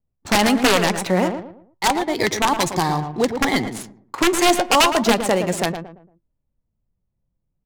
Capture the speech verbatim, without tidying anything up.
Planning for your next trip? Elevate your travel style with Quince. Quince has all the jet-setting essentials.